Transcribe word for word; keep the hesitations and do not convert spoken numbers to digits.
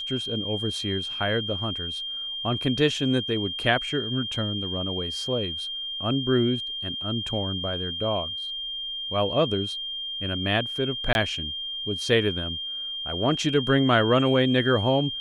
masters and overseers hired the hunters on condition that they would capture and return the runaway slaves, unbruised and untorn by their dogs, while others, in a mad fit of passion, would say to them, "I want you to bring my runaway nigger home